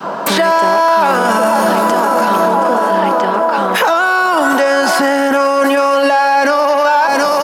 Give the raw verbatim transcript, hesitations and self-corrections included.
I'm dancing on your line, oh, I know.